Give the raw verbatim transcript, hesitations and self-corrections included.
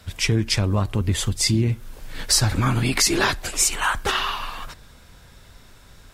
Cel ce-a luat-o de soție, sărmanul exilat. Exilat, da.